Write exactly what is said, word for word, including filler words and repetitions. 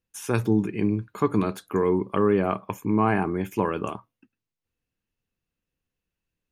settled in Coconut Grove area of Miami, Florida.